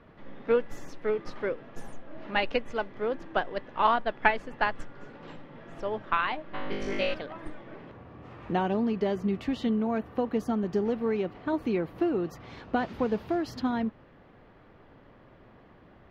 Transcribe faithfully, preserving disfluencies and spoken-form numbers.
Fruits, fruits, fruits. My kids love fruits, but with all the prices that's so high, it's ridiculous. Not only does Nutrition North focus on the delivery of healthier foods, but for the first time,